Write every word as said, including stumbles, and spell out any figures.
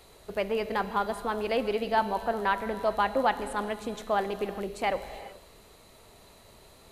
పెద్ద ఎత్తున భాగస్వామ్యులై విరివిగా మొక్కలు నాటడంతో పాటు వాటిని సంరక్షించుకోవాలని పిలుపునిచ్చారు.